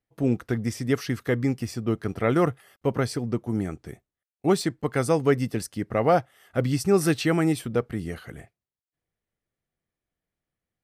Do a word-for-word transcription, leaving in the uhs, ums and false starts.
пункта, где сидевший в кабинке седой контролер попросил документы. Осип показал водительские права, объяснил, зачем они сюда приехали.